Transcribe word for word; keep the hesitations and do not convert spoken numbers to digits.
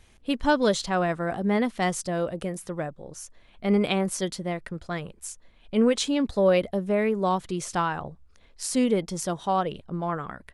He published, however, a manifesto against the rebels, and in answer to their complaints, in which he employed a very lofty style, suited to so haughty a monarch.